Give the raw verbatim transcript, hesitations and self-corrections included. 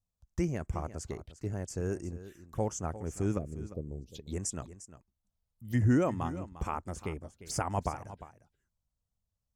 Det her partnerskab, det har jeg taget en kort snak med fødevareminister Mogens Jensen om. Vi hører mange partnerskaber, samarbejder.